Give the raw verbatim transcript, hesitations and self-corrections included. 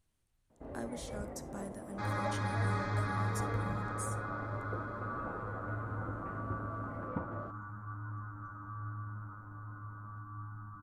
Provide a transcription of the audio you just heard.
I was shocked by the unfortunate young Queen's appearance.